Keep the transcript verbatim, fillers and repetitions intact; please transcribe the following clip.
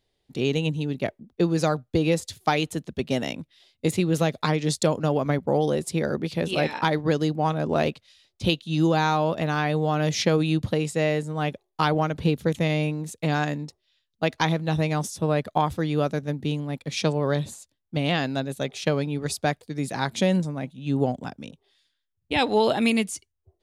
dating, and he would get, it was our biggest fights at the beginning, is he was like, I just don't know what my role is here, because yeah. like I really want to like take you out and I want to show you places and like I want to pay for things, and like I have nothing else to like offer you other than being like a chivalrous man that is like showing you respect through these actions, and like you won't let me. Yeah, well, I mean, it's